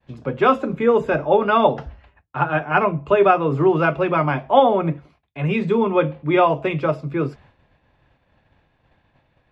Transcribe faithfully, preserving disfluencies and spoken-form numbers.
But Justin Fields said, oh no, I, I don't play by those rules. I play by my own. And he's doing what we all think Justin Fields